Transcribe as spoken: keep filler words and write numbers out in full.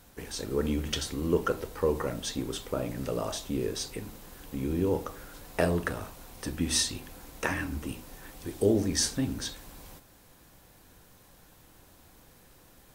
Basically, when you just look at the programs he was playing in the last years in New York, Elgar, Debussy, Dandy, all these things.